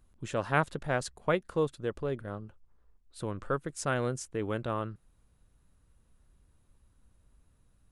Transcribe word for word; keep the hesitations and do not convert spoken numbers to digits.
We shall have to pass quite close to their playground. So in perfect silence they went on.